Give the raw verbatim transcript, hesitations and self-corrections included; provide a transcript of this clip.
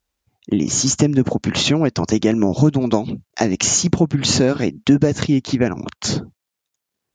Les systèmes de propulsion étant également redondants, avec six propulseurs et deux batteries équivalentes.